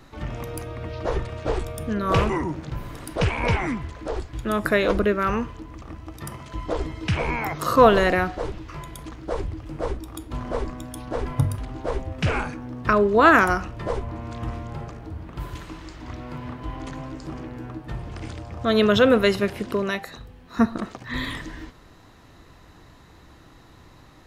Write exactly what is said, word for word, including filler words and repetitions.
No. No okej, okay, obrywam. Cholera. Ała! No nie możemy wejść w ekwipunek.